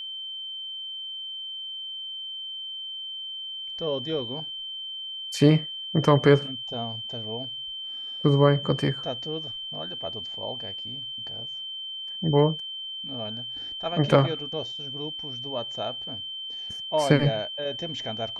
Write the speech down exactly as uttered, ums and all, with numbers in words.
Estou, Diogo. Sim, então Pedro, Então, estás bom? tudo bem contigo? Está tudo? Olha, pá, estou de folga aqui em casa. Boa. Olha, estava aqui a Então, ver os nossos grupos do WhatsApp. sim, Olha, eh, temos que andar